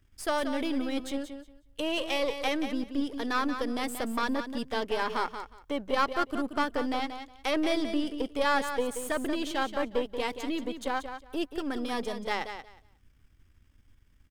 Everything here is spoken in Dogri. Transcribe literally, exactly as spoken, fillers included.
सौ नड़िनुए च A L M V P अनाम कन्नै सम्मानत कीता गेआ हा ते व्यापक रूपा कन्नै एम एल बी इतिहास दे सभनें शा बड्डे कैचरें बिच्चा इक मन्नेआ जंदा ऐ।